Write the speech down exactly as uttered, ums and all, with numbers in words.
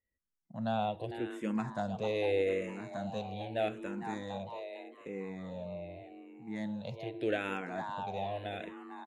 Una construcción bastante, bastante linda, bastante eh, bien estructurada, ¿verdad? Tipo que tenga una,